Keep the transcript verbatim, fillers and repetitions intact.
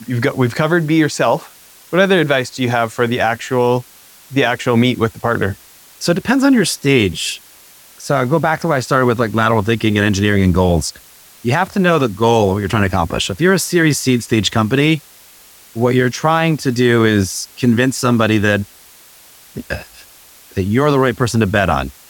you've got we've covered be yourself. What other advice do you have for the actual the actual meet with the partner? So it depends on your stage. So I'll go back to what I started with, like lateral thinking and engineering and goals. You have to know the goal of what you're trying to accomplish. If you're a series seed stage company, what you're trying to do is convince somebody that that you're the right person to bet on.